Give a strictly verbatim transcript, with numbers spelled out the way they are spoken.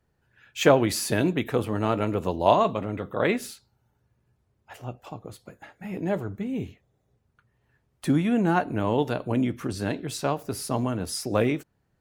Shall we sin because we're not under the law, but under grace? I love Paul goes, but may it never be. Do you not know that when you present yourself to someone as slave,